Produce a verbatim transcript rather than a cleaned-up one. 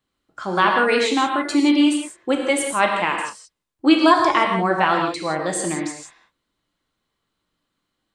collaboration opportunities with this podcast. We'd love to add more value to our listeners.